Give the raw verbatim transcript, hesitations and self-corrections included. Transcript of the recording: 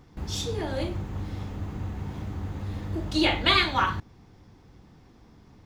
เชี่ยเอ้ยกูเกลียดแม่งว่ะ